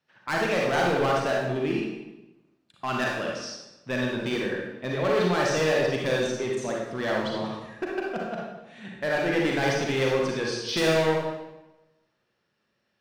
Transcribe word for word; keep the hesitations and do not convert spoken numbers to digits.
I think I'd rather watch that movie on Netflix than in the theater. And the only reason why I say that is because it's like three hours long. And I think it'd be nice to be able to just chill,